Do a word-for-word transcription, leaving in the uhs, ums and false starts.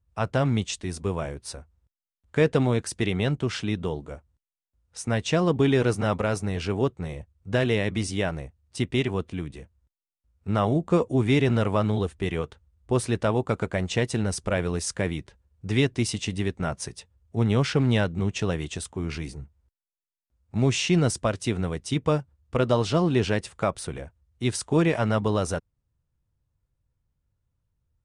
а там мечты сбываются. К этому эксперименту шли долго. Сначала были разнообразные животные, далее обезьяны, теперь вот люди. Наука уверенно рванула вперед, после того, как окончательно справилась с ковид две тысячи девятнадцать, унесшим не одну человеческую жизнь. Мужчина спортивного типа продолжал лежать в капсуле, и вскоре она была за